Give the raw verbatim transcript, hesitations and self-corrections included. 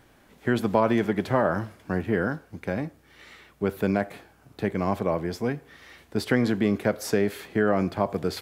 Here's the body of the guitar right here, okay, with the neck taken off it, obviously. The strings are being kept safe here on top of this